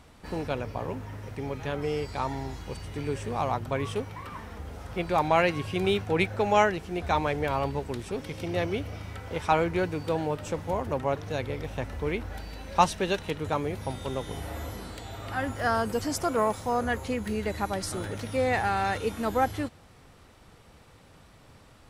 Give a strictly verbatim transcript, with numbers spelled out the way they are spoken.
সোনকালে পাৰোঁ ইতিমধ্যে আমি কাম প্ৰস্তুতি লৈছোঁ আৰু আগবাঢ়িছোঁ কিন্তু আমাৰ যিখিনি পৰিক্ৰমাৰ যিখিনি কাম আমি আৰম্ভ কৰিছোঁ সেইখিনি আমি এই শাৰদীয় দুৰ্গা মহোৎসৱৰ নৱৰাত্ৰিৰ আগে আগে শেষ কৰি ফাৰ্ষ্ট পেজত সেইটো কাম আমি সম্পূৰ্ণ কৰিম আৰু যথেষ্ট দৰ্শনাৰ্থীৰ ভিৰ দেখা পাইছোঁ গতিকে এই নৱৰাত্ৰি